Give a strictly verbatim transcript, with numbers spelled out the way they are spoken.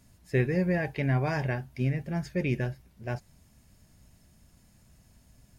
Se debe a que Navarra tiene transferidas las